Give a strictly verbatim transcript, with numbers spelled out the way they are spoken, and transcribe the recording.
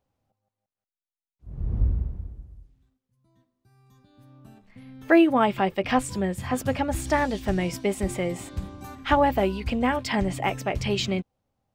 Free Wi-Fi for customers has become a standard for most businesses. However, you can now turn this expectation into